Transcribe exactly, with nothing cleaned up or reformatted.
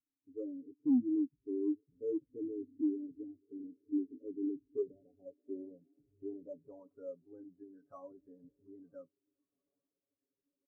then it's a unique story, very similar to uh, Jackson. He was an overlooked kid out of high school, and he ended up going to Blinn Junior College, and he ended up